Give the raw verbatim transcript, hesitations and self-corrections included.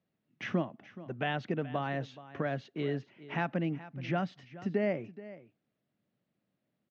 Trump. The basket of bias press is happening just today.